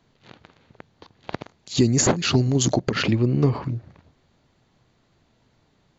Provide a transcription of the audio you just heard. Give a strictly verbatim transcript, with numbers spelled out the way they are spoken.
я не слышал музыку пошли вы нахуй